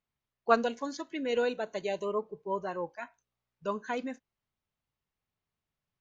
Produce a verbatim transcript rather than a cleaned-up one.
Cuando Alfonso primero el Batallador ocupó Daroca, don Jaime